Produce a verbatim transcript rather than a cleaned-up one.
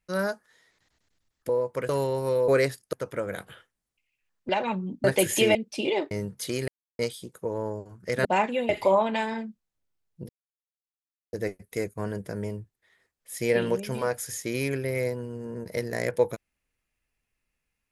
por, por, esto- por estos programas. Plagas No sé si detective en Chile, en Chile, México, eran varios de Conan, Detective Conan también. Sí, eran mucho más sí. accesibles en, en la época.